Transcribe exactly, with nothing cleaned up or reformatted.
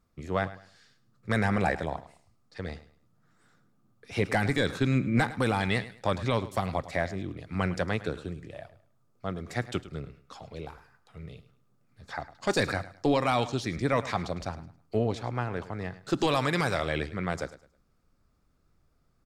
คือว่าแม่น้ำมันไหลตลอดใช่ไหมเหตุการณ์ที่เกิดขึ้นณเวลาเนี้ยตอนที่เราฟังพอดแคสต์นี้อยู่เนี่ยมันจะไม่เกิดขึ้นอีกแล้วมันเป็นแค่จุดหนึ่งของเวลาเท่านั้นเองนะครับข้อเจ็ดครับตัวเราคือสิ่งที่เราทำซ้ำๆโอ้ชอบมากเลยข้อนี้คือตัวเราไม่ได้มาจากอะไรเลยมันมาจาก